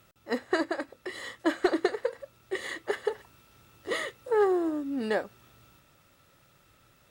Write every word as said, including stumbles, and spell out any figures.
No.